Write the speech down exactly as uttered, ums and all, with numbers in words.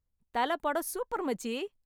தல படம் சூப்பர் மச்சி.